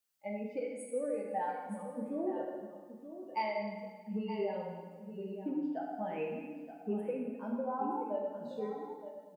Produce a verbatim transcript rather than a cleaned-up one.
And he shared a story about Michael Jordan. And he, um, when he finished up playing, he's been Under Armour, the shoe,